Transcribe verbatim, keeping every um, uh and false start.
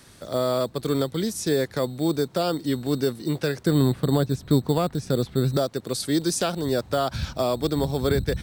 Патрульна поліція, яка буде там і буде в інтерактивному форматі спілкуватися, розповідати про свої досягнення та будемо говорити